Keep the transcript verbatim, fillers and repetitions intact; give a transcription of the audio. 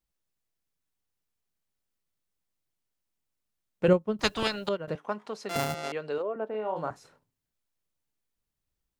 Pero ponte tú en dólares, ¿cuánto sería? ¿Un millón de dólares o más?